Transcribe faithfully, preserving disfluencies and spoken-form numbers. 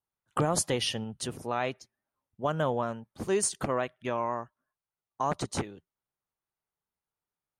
Ground station to flight one oh one, please correct your altitude.